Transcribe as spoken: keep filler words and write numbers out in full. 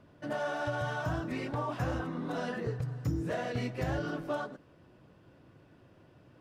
بمحمد ذلك الفضل